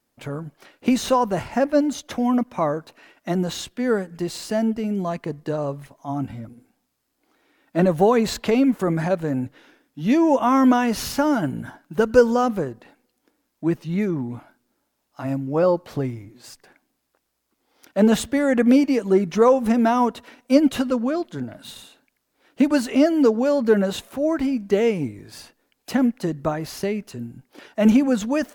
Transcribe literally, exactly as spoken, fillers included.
he saw the heavens torn apart and the Spirit descending like a dove on him. And a voice came from heaven, "You are my Son, the beloved. With you I am well pleased." And the Spirit immediately drove him out into the wilderness. He was in the wilderness forty days, tempted by Satan, and he was with